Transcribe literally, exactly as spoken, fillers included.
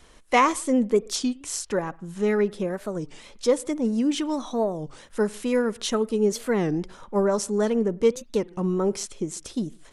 Fasten the cheek strap very carefully, just in the usual hole, for fear of choking his friend or else letting the bit get amongst his teeth.